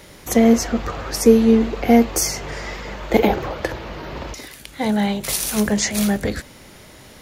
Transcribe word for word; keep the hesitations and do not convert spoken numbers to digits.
Says hope to see you at the airport. Hey mate, I'm gonna show you my breakfast.